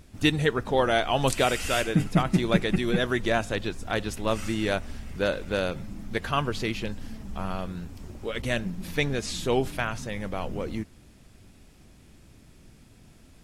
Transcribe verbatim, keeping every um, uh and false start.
didn't hit record. I almost got excited and talked to you like I do with every guest. I just I just love the uh, the the the conversation. Um, again, thing that's so fascinating about what you